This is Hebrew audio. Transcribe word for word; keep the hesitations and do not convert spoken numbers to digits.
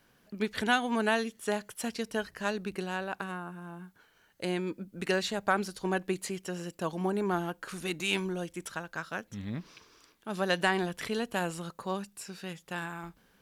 מבחינה הורמונלית זה היה קצת יותר קל בגלל ה... בגלל שהפעם זו תרומת ביצית, אז את ההורמונים הכבדים לא הייתי צריכה לקחת. אבל עדיין להתחיל את ההזרקות ואת